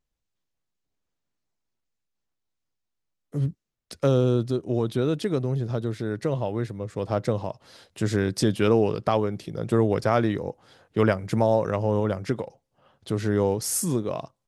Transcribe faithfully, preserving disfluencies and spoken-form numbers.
嗯，呃，这我觉得这个东西它就是正好，为什么说它正好就是解决了我的大问题呢？就是我家里有有两只猫，然后有两只狗，就是有四个。